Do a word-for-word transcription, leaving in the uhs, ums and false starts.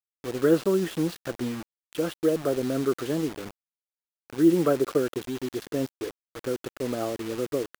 Where the resolutions have been just read by the member presenting them, the reading by the clerk is usually dispensed with without the formality of a vote.